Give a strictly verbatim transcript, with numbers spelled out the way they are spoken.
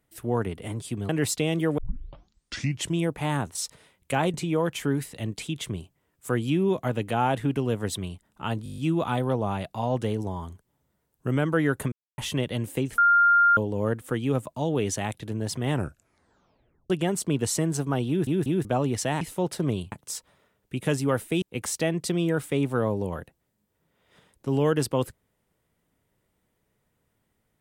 thwarted and humiliated. Understand your way. Teach me your paths. Guide to your truth and teach me. For you are the God who delivers me. On you I rely all day long. Remember your compassionate and faithful, O Lord, for you have always acted in this manner. Against me the sins of my youth, youth, youth rebellious acts, faithful to me, because you are faithful. Extend to me your favor, O Lord. The Lord is both